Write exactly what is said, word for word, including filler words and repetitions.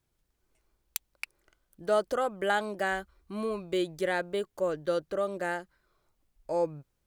Dotoro blangga mu be gira beko dotoro ngga o